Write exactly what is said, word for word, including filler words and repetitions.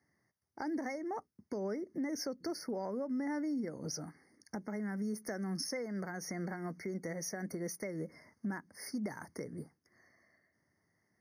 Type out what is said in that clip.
Andremo poi nel sottosuolo meraviglioso. A prima vista non sembra, sembrano più interessanti le stelle, ma fidatevi.